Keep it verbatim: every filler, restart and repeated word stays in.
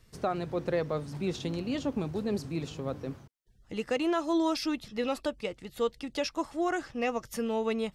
Стане потреба в збільшенні ліжок, ми будемо збільшувати. Лікарі наголошують, дев'яносто п'ять відсотків тяжкохворих не вакциновані.